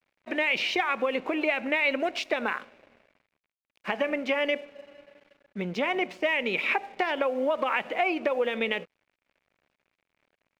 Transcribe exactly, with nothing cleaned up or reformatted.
أبناء الشعب ولكل أبناء المجتمع. هذا من جانب. من جانب ثاني، حتى لو وضعت أي دولة من